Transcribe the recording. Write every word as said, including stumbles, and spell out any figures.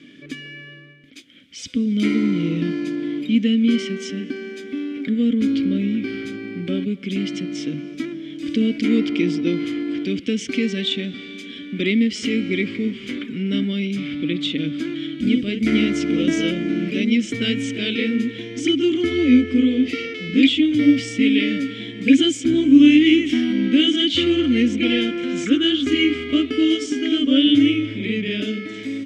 С полнолуния и до месяца у ворот моих бабы крестятся. Кто от водки сдох, кто в тоске зачах, бремя всех грехов на моих плечах. Не поднять глаза, да не встать с колен за дурную кровь, да чуму в селе, да за смуглый вид, да за черный взгляд, за дожди в покос, да больных ребят.